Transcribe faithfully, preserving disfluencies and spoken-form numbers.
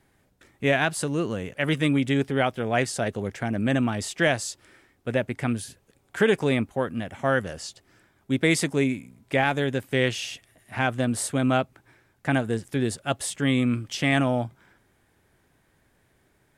Yeah, absolutely. Everything we do throughout their life cycle, we're trying to minimize stress, but that becomes critically important at harvest. We basically gather the fish, have them swim up kind of this, through this upstream channel.